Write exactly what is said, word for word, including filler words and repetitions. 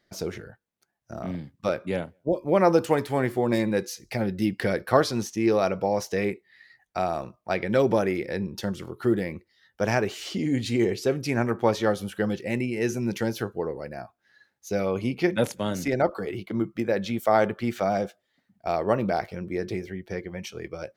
so sure. Uh, mm, but yeah, w- one other twenty twenty-four name that's kind of a deep cut, Carson Steele out of Ball State, um, like a nobody in terms of recruiting, but had a huge year, seventeen hundred plus yards from scrimmage, and he is in the transfer portal right now. So he could that's fun. see an upgrade. He could move, be that G five to P five uh, running back and be a day three pick eventually. But